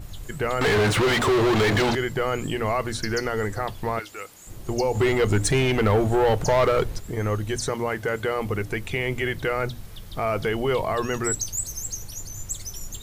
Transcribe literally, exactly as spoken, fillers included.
done, and it's really cool when they do get it done. You know, obviously they're not going to compromise the, the well-being of the team and the overall product, you know, to get something like that done. But if they can get it done, uh, they will. I remember that